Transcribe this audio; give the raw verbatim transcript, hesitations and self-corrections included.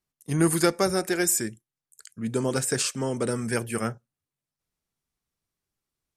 Il ne vous a pas intéressé ? lui demanda sèchement madame Verdurin.